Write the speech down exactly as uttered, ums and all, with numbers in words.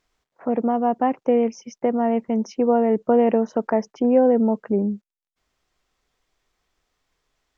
Formaba parte del sistema defensivo del poderoso castillo de Moclín.